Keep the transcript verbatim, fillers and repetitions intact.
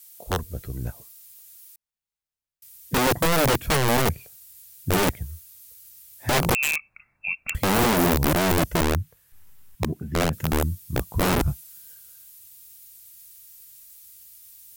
قربة لهم. الاثنين بيدفعوا مال، لكن هل خيانة ضرورة مؤذية مكروهة